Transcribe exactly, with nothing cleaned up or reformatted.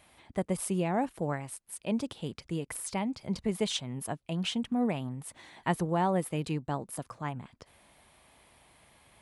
that the Sierra forests indicate the extent and positions of ancient moraines as well as they do belts of climate.